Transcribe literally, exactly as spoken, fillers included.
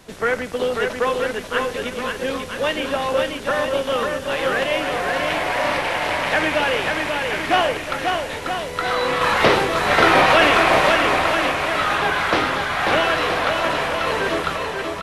For every balloon that's broken, the time to give you two twenty dollars per balloon. Are you ready? Ready? Everybody, everybody, go, go, go, go. twenty, twenty, twenty, forty, forty.